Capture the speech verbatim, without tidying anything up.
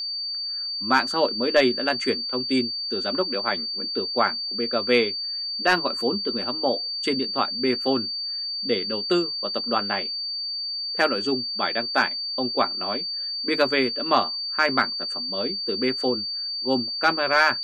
Mạng xã hội mới đây đã lan truyền thông tin từ giám đốc điều hành Nguyễn Tử Quảng của bê ca vê đang gọi vốn từ người hâm mộ trên điện thoại Bphone để đầu tư vào tập đoàn này. Theo nội dung bài đăng tải, ông Quảng nói bê ca vê đã mở hai mảng sản phẩm mới từ Bphone gồm camera